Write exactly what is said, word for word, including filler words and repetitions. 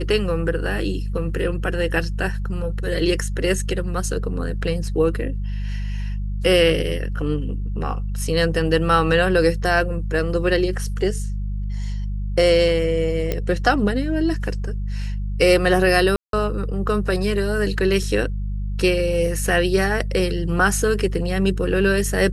que tengo, en verdad, y compré un par de cartas como por AliExpress, que era un mazo como de Planeswalker, eh, con- no, sin entender más o menos lo que estaba comprando por AliExpress. Eh, pero estaban buenas igual las cartas. Eh, me las regaló un compañero del colegio que sabía el mazo que tenía mi pololo de esa